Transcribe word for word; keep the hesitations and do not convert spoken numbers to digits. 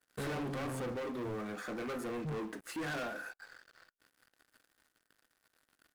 فيها متوفر برضو خدمات زي ما انت قلت، فيها